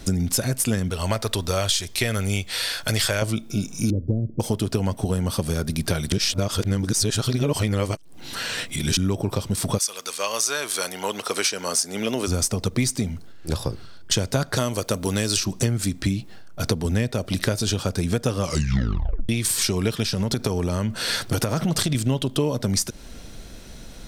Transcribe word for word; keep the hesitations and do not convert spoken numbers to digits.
זה נמצא אצלם ברמת התודעה שכן, אני, אני חייב לדעת פחות או יותר מה קורה עם החוויה הדיגיטלית. יש דרך אתנם בגסה שחלילה לא חיים עליו. ילש לא כל כך מפוקס על הדבר הזה, ואני מאוד מקווה שהם מאזינים לנו, וזה הסטארט-אפיסטים. נכון. כשאתה קם ואתה בונה איזשהו אם וי פי, אתה בונה את האפליקציה שלך, אתה הבאת רעיון, שהולך לשנות את העולם, ואתה רק מתחיל לבנות אותו, אתה מסת...